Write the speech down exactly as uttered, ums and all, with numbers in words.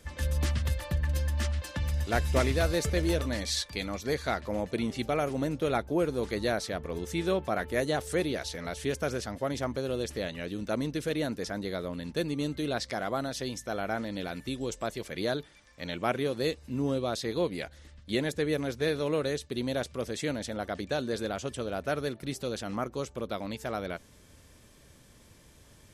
La actualidad de este viernes, que nos deja como principal argumento el acuerdo que ya se ha producido para que haya ferias en las fiestas de San Juan y San Pedro de este año. Ayuntamiento y feriantes han llegado a un entendimiento y las caravanas se instalarán en el antiguo espacio ferial en el barrio de Nueva Segovia. Y en este viernes de Dolores, primeras procesiones en la capital desde las ocho de la tarde. El Cristo de San Marcos protagoniza la de la...